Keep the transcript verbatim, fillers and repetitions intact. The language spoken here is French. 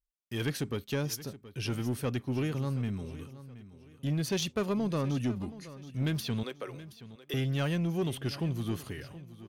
Et avec ce podcast, je vais vous faire découvrir l'un de mes mondes. Il ne s'agit pas vraiment d'un audiobook, même si on n'en est pas loin. Et il n'y a rien de nouveau dans ce que je compte vous offrir.